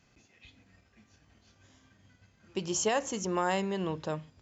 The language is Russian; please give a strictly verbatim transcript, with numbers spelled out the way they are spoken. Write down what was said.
пятьдесят седьмая минута